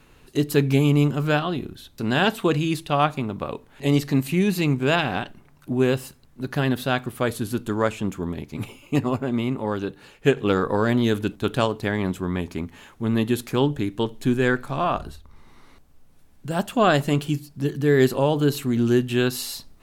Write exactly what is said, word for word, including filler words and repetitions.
It's a gaining of values. And that's what he's talking about. And he's confusing that with the kind of sacrifices that the Russians were making, you know what I mean? Or that Hitler or any of the totalitarians were making when they just killed people to their cause. That's why I think he's, there is all this religious